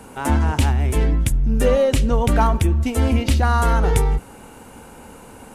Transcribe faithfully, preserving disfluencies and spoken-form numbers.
There's no computation